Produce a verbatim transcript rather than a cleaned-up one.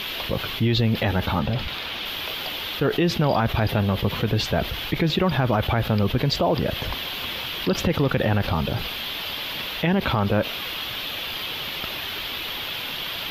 Look, using Anaconda. There is no IPython notebook for this step, because you don't have IPython notebook installed yet. Let's take a look at Anaconda. Anaconda